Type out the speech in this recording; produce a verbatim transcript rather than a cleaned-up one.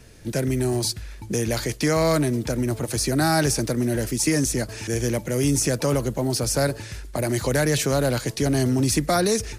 En términos de la gestión, en términos profesionales, en términos de la eficiencia, desde la provincia todo lo que podemos hacer para mejorar y ayudar a las gestiones municipales.